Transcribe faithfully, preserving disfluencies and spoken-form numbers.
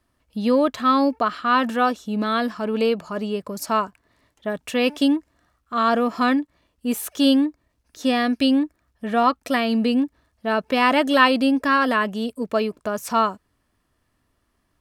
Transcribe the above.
यो ठाउँ पाहाड र हिमालहरूले भरिएको छ र ट्रेकिङ, आरोहण, स्किइङ, क्याम्पिङ, रक क्लाइम्बिङ र प्याराग्लाइडिङका लागि उपयुक्त छ।